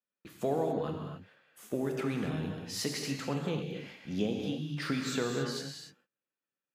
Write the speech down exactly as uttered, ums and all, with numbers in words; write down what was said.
four oh one, four three nine, six oh two eight, Yankee Tree Service,